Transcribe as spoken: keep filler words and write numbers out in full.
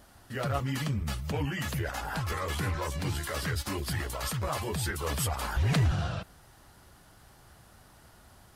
Yaramirim, Bolívia, trazendo as músicas exclusivas pra você dançar.